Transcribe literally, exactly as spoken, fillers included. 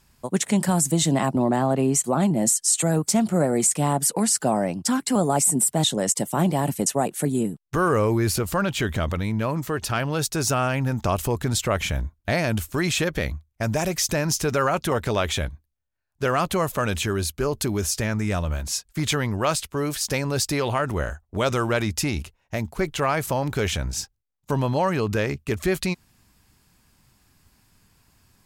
which can cause vision abnormalities, blindness, stroke, temporary scabs, or scarring. Talk to a licensed specialist to find out if it's right for you. Burrow is a furniture company known for timeless design and thoughtful construction, and free shipping, and that extends to their outdoor collection. Their outdoor furniture is built to withstand the elements, featuring rust-proof stainless steel hardware, weather-ready teak, and quick-dry foam cushions. For Memorial Day, get fifteen